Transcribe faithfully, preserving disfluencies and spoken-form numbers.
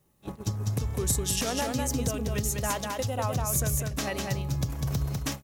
do curso de jornalismo da Universidade Federal de Santa Catarina.